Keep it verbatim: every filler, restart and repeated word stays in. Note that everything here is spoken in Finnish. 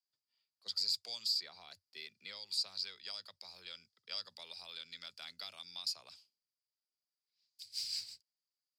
koska se sponssia haettiin, niin Oulussahan se jalkapallon, jalkapallohalli on nimeltään Garam Masala.